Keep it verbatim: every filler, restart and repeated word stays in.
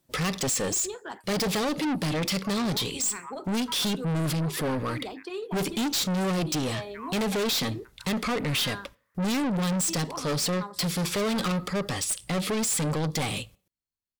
practices. By developing better technologies, we keep moving forward. With each new idea, innovation, and partnership, we're one step closer to fulfilling our purpose every single day.